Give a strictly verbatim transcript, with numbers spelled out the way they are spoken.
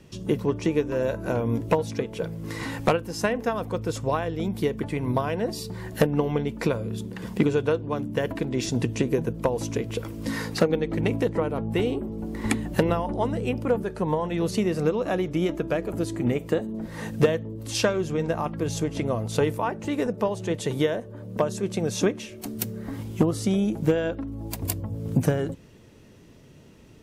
it will trigger the um, pulse stretcher. But at the same time, I've got this wire link here between minus and normally closed, because I don't want that condition to trigger the pulse stretcher. So I'm going to connect it right up there. And now on the input of the commander, you'll see there's a little L E D at the back of this connector that shows when the output is switching on. So if I trigger the pulse stretcher here by switching the switch, you'll see the the